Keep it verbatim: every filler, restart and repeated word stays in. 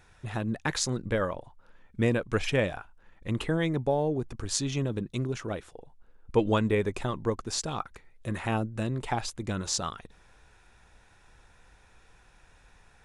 and had an excellent barrel, made at Brescia, and carrying a ball with the precision of an English rifle. But one day the Count broke the stock, and had then cast the gun aside.